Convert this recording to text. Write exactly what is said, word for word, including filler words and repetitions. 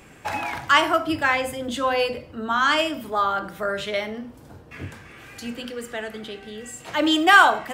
I hope you guys enjoyed my vlog version. Do you think it was better than J P's? I mean, no.